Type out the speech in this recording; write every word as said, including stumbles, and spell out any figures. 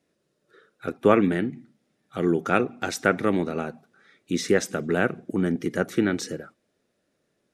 Actualment, el local ha estat remodelat i s'hi ha establert una entitat financera.